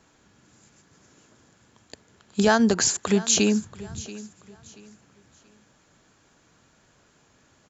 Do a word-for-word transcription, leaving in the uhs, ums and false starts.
яндекс включи